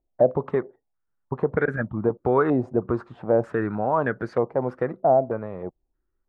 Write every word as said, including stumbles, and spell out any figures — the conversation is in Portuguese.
É porque, porque, por exemplo, depois, depois que tiver a cerimônia, o pessoal quer música animada, né?